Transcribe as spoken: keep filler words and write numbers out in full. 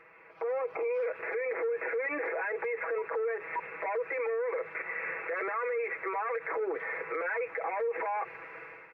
Hier fünf und fünf, ein bisschen Kurs Baltimore. Der Name ist Markus, Mike Alpha